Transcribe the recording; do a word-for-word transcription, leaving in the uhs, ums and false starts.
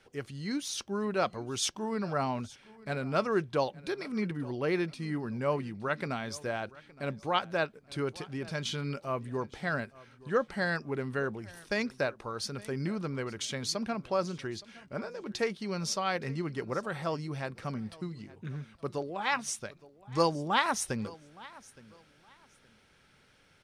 If you screwed up or were screwing around and another adult didn't even need to be related to you or know you recognized that and it brought that to att- the attention of your parent, your parent would invariably thank that person. If they knew them, they would exchange some kind of pleasantries, and then they would take you inside and you would get whatever hell you had coming to you. Mm-hmm. But the last thing, the last thing that